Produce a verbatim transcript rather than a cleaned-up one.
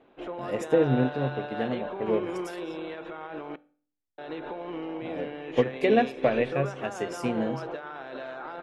Este es mi último porque ya no me acuerdo el resto. A ver, ¿por qué las parejas asesinas